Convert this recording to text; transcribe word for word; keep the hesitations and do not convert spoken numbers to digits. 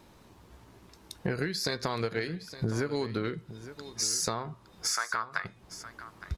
Rue Saint-André, zéro deux, cent Saint-Quentin